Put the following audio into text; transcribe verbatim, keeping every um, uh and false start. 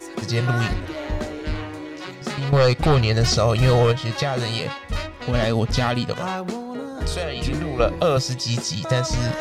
直接录影，是因为过年的时候，因为我有些家人也回来我家里的嘛，虽然已经录了二十几集，但是